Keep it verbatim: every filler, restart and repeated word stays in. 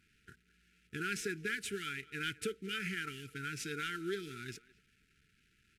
And I said, that's right. And I took my hat off and I said, I realize